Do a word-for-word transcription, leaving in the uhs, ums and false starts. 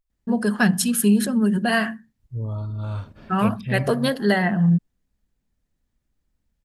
một cái khoản chi phí cho người thứ ba. Wow, em Đó, cái tốt thấy nhất là